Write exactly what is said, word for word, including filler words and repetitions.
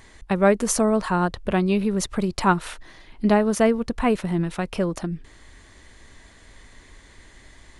I rode the sorrel hard, but I knew he was pretty tough, and I was able to pay for him if I killed him.